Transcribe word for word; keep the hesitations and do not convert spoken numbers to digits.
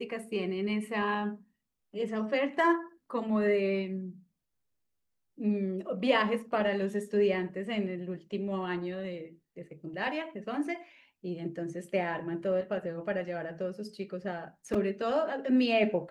tienen esa, esa oferta como de mm, viajes para los estudiantes en el último año de, de secundaria, que es once, y entonces te arman todo el paseo para llevar a todos sus chicos a, sobre todo en mi época,